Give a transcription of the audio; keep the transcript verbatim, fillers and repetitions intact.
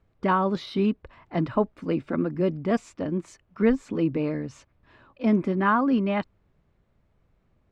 doll sheep, and hopefully from a good distance, grizzly bears. In Denali National